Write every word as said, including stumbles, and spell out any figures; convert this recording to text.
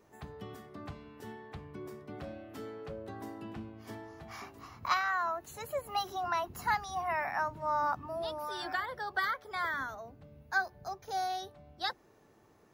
Ouch, this is making my tummy hurt a lot more. Nixie, you gotta go back now. Oh, okay. Yep.